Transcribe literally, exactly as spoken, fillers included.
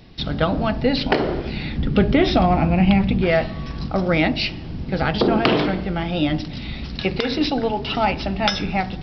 So I don't want this on. To put this on, I'm going to have to get a wrench, because I just don't have the strength in my hands. If this is a little tight, sometimes you have to